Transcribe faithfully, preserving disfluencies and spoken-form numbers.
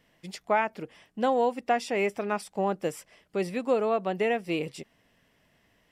vinte e quatro, não houve taxa extra nas contas, pois vigorou a bandeira verde.